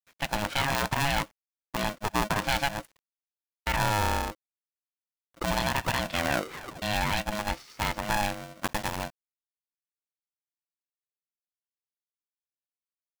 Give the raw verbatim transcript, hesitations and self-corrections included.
se conocieron en otro lado, como procesos, pero como la guerra cuarentena, eh, hay como que se ha tomado bastante bien.